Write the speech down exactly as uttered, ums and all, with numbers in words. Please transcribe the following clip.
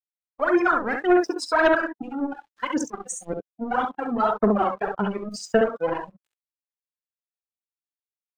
Well, you know, regular subscriber, you know what? I just want to say, welcome, welcome, welcome. I am so glad